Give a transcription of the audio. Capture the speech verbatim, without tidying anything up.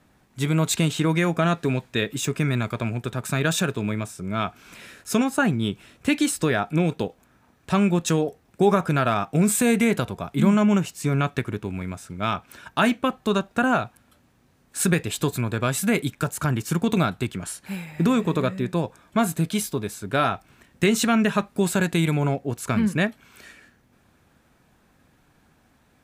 自分の知見広げようかなと思って一生懸命な方も本当にたくさんいらっしゃると思いますが、その際にテキストやノート、単語帳、語学なら音声データとかいろんなもの必要になってくると思いますが、うん、iPad だったら全て一つのデバイスで一括管理することができます。どういうことかっていうと、まずテキストですが電子版で発行されているものを使うんですね、